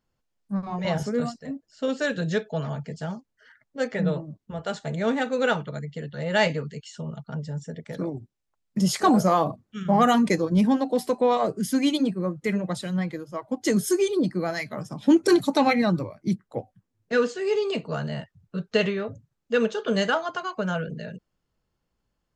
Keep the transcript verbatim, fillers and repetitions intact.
まあ目まあ、それはね。安として。そうするとじゅっこなわけじゃん。だけど、うん。まあ確かによんひゃくグラムとかできるとえらい量できそうな感じはするけど。そう。で、しかもそう。さ、わかうん。らんけど、日本のコストコは薄切り肉が売ってるのか知らないけどさ、こっち薄切り肉がないからさ、本当に塊なんだわ、いっこ。え、薄切り肉はね、売ってるよ。でもちょっと値段が高くなるんだよね。